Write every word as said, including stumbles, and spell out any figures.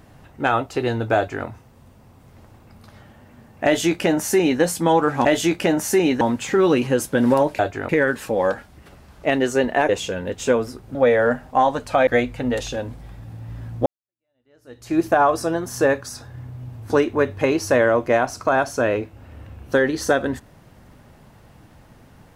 mounted in the bedroom. As you can see, this motorhome, as you can see, the home truly has been well cared for and is in condition. It shows wear, all the tires, great condition. It is a two thousand six Fleetwood Pace Aero Gas Class A, thirty-seven